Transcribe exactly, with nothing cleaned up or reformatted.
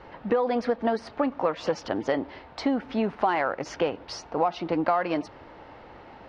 buildings with no sprinkler systems and too few fire escapes. The Washington Guardian's